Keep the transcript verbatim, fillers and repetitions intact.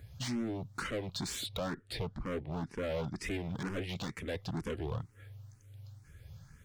you come to start Tip Hub with uh, the team, and how did you get connected with everyone?